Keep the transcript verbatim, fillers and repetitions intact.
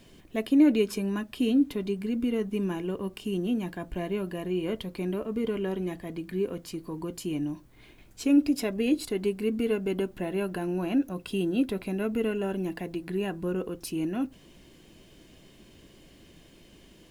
Lakini odiechieng' ma kiny to digri biro dhi malo okinyi nyaka prariyo gariyo to kendo obiro lor nyaka digri ochiko gotieno. Chieng' tich abich to digri biro bedo prariyo gang'wen okinyi to kendo obiro lor nyaka digri aboro otieno.